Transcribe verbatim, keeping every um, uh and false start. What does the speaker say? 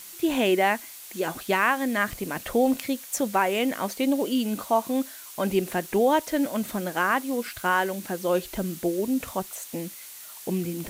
Die Hader, die auch Jahre nach dem Atomkrieg zuweilen aus den Ruinen krochen und dem verdorrten und von Radiostrahlung verseuchten Boden trotzten, um den